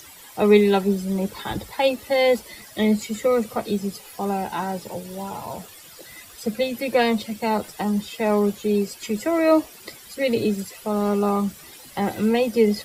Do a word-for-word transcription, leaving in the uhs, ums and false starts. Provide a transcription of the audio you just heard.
I really love using the patterned papers, and the tutorial is quite easy to follow as well. So please do go and check out um, Cheryl G's tutorial. It's really easy to follow along. Uh, I may do this